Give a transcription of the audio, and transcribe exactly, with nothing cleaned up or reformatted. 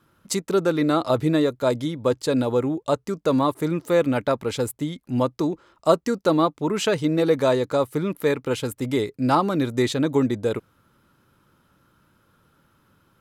ಚಿತ್ರದಲ್ಲಿನ ಅಭಿನಯಕ್ಕಾಗಿ ಬಚ್ಚನ್ ಅವರು ಅತ್ಯುತ್ತಮ ಫಿಲ್ಮ್ಫೇರ್ ನಟ ಪ್ರಶಸ್ತಿ ಮತ್ತು ಅತ್ಯುತ್ತಮ ಪುರುಷ ಹಿನ್ನೆಲೆ ಗಾಯಕ ಫಿಲ್ಮ್ಫೇರ್ ಪ್ರಶಸ್ತಿಗೆ ನಾಮನಿರ್ದೇಶನಗೊಂಡಿದ್ದರು.